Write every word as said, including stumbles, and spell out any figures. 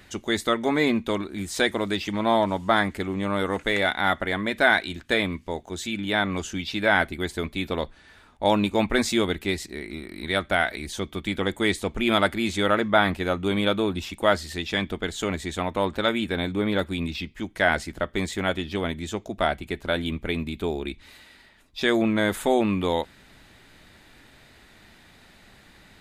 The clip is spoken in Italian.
Su questo argomento il secolo diciannove, banche, l'Unione Europea apre a metà, il tempo, così li hanno suicidati, questo è un titolo onnicomprensivo perché in realtà il sottotitolo è questo: prima la crisi, ora le banche, dal duemiladodici quasi seicento persone si sono tolte la vita, nel duemilaquindici più casi tra pensionati e giovani disoccupati che tra gli imprenditori. C'è un fondo